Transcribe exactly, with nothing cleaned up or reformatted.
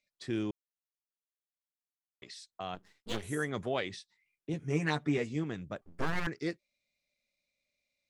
to uh, yes. you're hearing a voice. It may not be a human, but darn it,